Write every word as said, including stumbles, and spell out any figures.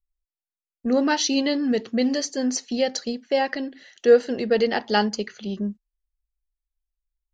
Nur Maschinen mit mindestens vier Triebwerken dürfen über den Atlantik fliegen.